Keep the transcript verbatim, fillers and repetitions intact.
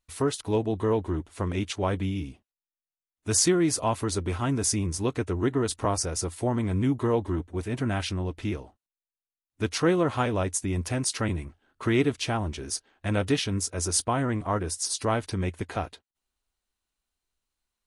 first global girl group from H Y B E. The series offers a behind-the-scenes look at the rigorous process of forming a new girl group with international appeal. The trailer highlights the intense training, creative challenges, and auditions as aspiring artists strive to make the cut.